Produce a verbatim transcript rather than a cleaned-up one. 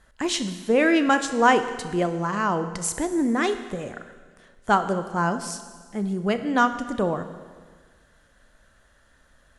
I should very much like to be allowed to spend the night there, thought Little Klaus, and he went and knocked at the door.